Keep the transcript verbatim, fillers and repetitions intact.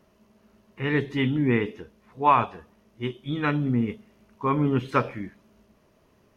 Elle était muette, froide et inanimée comme une statue.